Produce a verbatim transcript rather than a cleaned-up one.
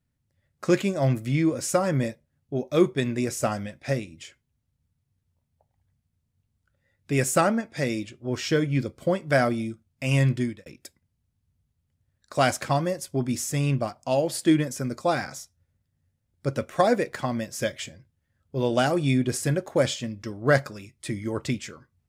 Clicking on View Assignment will open the assignment page. The assignment page will show you the point value and due date. Class comments will be seen by all students in the class, but the private comment section will allow you to send a question directly to your teacher.